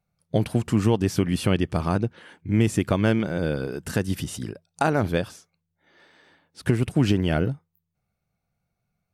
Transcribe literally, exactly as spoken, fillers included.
On trouve toujours des solutions et des parades, mais c'est quand même euh, très difficile. À l'inverse, ce que je trouve génial,